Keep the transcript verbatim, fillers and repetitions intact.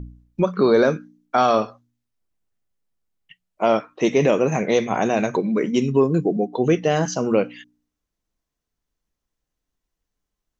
mắc cười lắm. Ờ ờ thì cái đợt đó thằng em Hải là nó cũng bị dính vướng cái vụ một Covid á, xong rồi